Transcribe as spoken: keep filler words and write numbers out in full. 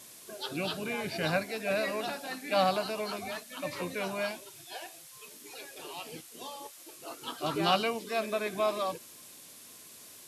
जो पूरी शहर के जो है रोड, क्या हालत है रोडों की, सब टूटे हुए हैं। अब नाले के अंदर एक बार